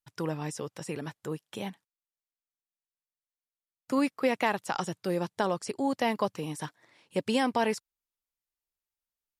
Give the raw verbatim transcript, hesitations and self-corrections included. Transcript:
tulevaisuutta silmät tuikkien. Tuikku ja Kärtsä asettuivat taloksi uuteen kotiinsa ja pian paris